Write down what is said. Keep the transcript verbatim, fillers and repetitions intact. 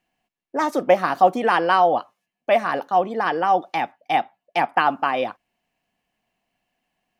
ล่าสุดไปหาเขาที่ร้านเหล้าอ่ะไปหาเขาที่ร้านเหล้าแอบแอบแอบตามไปอ่ะ